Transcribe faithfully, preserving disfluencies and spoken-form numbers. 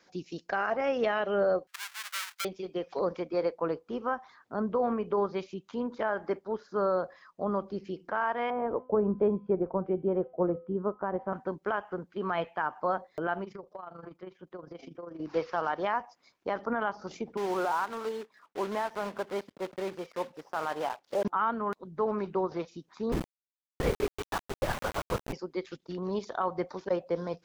certificare, iar de concediere colectivă. În două mii douăzeci și cinci a depus o notificare cu intenție de concediere colectivă care s-a întâmplat în prima etapă, la mijlocul anului trei sute optzeci și doi de salariați, iar până la sfârșitul anului urmează încă trei sute treizeci și opt de salariați. În anul două mii douăzeci și cinci, județul Timiș au depus la I T M